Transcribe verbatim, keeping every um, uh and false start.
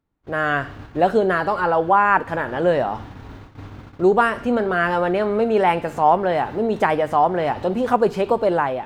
นาแล้วคือนาต้องอาละวาดขนาดนั้นเลยเหรอรู้ป่ะที่มันมากันวันนี้มันไม่มีแรงจะซ้อมเลยอ่ะไม่มีใจจะซ้อมเลยอ่ะจนพี่เข้าไปเช็คก็เป็นไรอ่ะ